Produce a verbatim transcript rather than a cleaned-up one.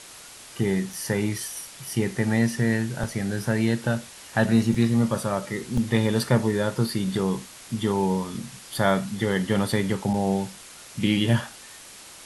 que seis, siete meses haciendo esa dieta. Al principio sí me pasaba que dejé los carbohidratos y yo, yo, o sea, yo, yo no sé yo cómo vivía.